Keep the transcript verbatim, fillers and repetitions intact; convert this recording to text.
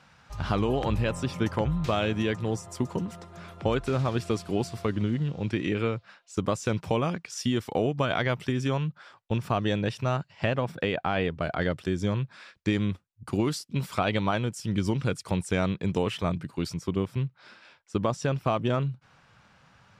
Hallo und herzlich willkommen bei Diagnose Zukunft. Heute habe ich das große Vergnügen und die Ehre, Sebastian Pollack, C F O bei Agaplesion, und Fabian Nechner, Head of A I bei Agaplesion, dem größten frei gemeinnützigen Gesundheitskonzern in Deutschland, begrüßen zu dürfen. Sebastian, Fabian,